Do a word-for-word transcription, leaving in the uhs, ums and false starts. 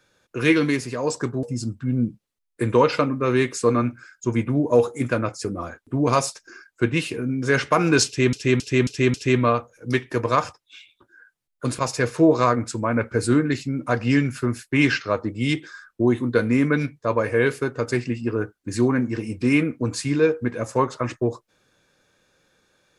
regelmäßig ausgebucht, diesen Bühnen in Deutschland unterwegs, sondern so wie du auch international. Du hast für dich ein sehr spannendes Thema, Thema, Thema, Thema mitgebracht und fast hervorragend zu meiner persönlichen agilen fünf B Strategie, wo ich Unternehmen dabei helfe, tatsächlich ihre Visionen, ihre Ideen und Ziele mit Erfolgsanspruch